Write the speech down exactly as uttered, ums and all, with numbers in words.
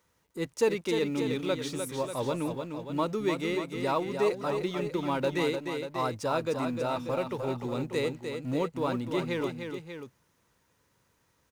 ಎಚ್ಚರಿಕೆಯನ್ನು ನಿರ್ಲಕ್ಷಿಸುವ ಅವನು ಮದುವೆಗೆ ಯಾವುದೇ ಅಡ್ಡಿಯುಂಟು ಮಾಡದೆ ಆ ಜಾಗದಿಂದ ಹೊರಟು ಹೋಗುವಂತೆ ಮೋಟ್ವಾನಿಗೆ ಹೇಳು.